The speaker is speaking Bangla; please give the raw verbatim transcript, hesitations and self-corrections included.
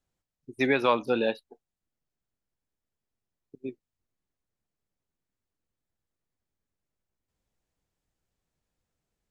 জিভে জল চলে আসছে। জি।